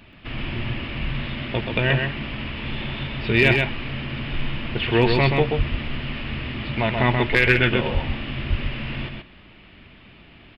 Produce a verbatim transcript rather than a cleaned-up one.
up there. So yeah, yeah. It's real simple. It's not complicated at all.